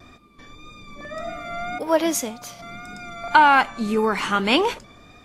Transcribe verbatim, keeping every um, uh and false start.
What is it? Uh, you're humming?